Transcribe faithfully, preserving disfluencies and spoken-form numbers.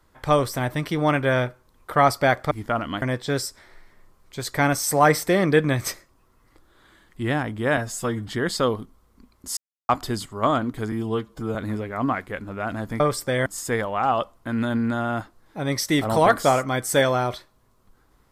post, and I think he wanted to cross back post. He thought it might. And it just just kind of sliced in, didn't it? Yeah, I guess. Like, Gerso stopped his run because he looked at that and he's like, I'm not getting to that. And I think post there sail out. And then uh, I think Steve I Clark thought it might sail out.